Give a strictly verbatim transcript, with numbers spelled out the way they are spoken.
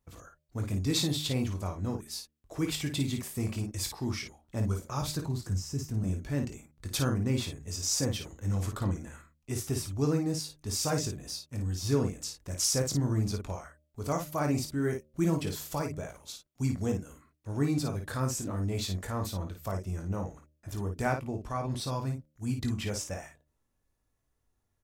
When conditions change without notice, quick strategic thinking is crucial, and with obstacles consistently impending, determination is essential in overcoming them. It's this willingness, decisiveness, and resilience that sets Marines apart. With our fighting spirit, we don't just fight battles, we win them. Marines are the constant our nation counts on to fight the unknown, and through adaptable problem solving, we do just that.